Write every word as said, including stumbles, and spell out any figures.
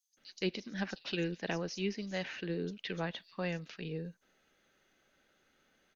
They didn't have a clue that I was using their flu to write a poem for you.